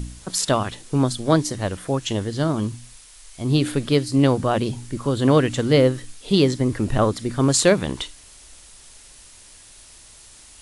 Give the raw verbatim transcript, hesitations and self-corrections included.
upstart who must once have had a fortune of his own, and he forgives nobody because in order to live, he has been compelled to become a servant.